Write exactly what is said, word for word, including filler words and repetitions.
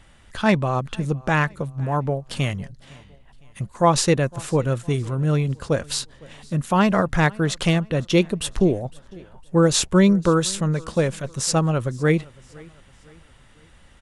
Kaibab to the back of Marble Canyon and cross it at the foot of the Vermilion Cliffs, and find our packers camped at Jacob's Pool, where a spring bursts from the cliff at the summit of a great